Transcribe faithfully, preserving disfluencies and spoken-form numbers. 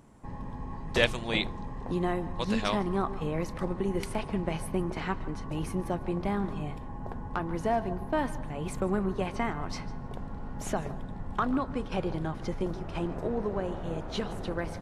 Definitely. You know, what you turning up here is probably the second best thing to happen to me since I've been down here. I'm reserving first place for when we get out. So, I'm not big-headed enough to think you came all the way here just to rescue